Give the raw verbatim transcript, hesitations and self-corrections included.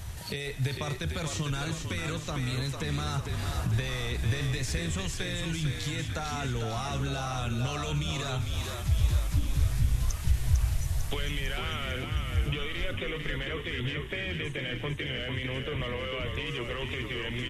Eh, de parte personal, pero también el tema de, del descenso, ¿usted lo inquieta, lo habla, no lo mira? Pues mira, yo diría que lo primero que dijiste de tener continuidad de minutos no lo veo así. Yo creo que si ven